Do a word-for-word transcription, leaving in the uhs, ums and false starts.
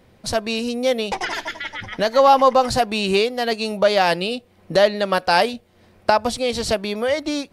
sabihin yan eh. Nagawa mo bang sabihin na naging bayani dahil namatay? Tapos ngayon sasabihin mo, eh di,